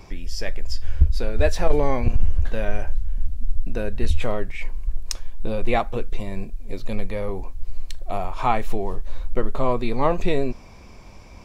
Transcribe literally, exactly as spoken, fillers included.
be seconds. So that's how long the the discharge, the, the output pin is going to go uh, high for. But recall, the alarm pin